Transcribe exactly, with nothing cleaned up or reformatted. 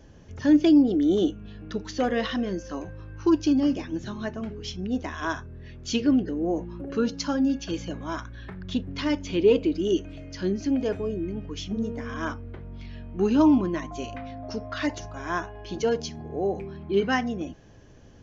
선생님이 독서를 하면서 후진을 양성하던 곳입니다. 지금도 불천이 제세와 기타 제례들이 전승되고 있는 곳입니다. 무형문화재, 국화주가 빚어지고 일반인에게